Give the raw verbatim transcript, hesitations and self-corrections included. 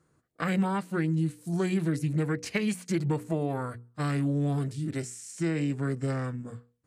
I'm offering you flavors you've never tasted before. I want you to savor them.